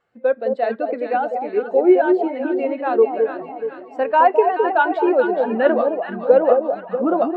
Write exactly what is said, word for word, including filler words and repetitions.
पर पंचायतों के विकास के लिए कोई राशि नहीं देने का आरोप लगा है। सरकार की महत्वाकांक्षी योजना नरवा, गरुआ, घुरवा